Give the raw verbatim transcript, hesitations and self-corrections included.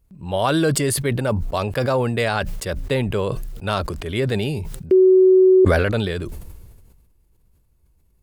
మాల్లో చేసిపెట్టిన బంకగా ఉండే ఆ చెత్తేంటో నాకు తెలియదని వెళ్ళడం లేదు.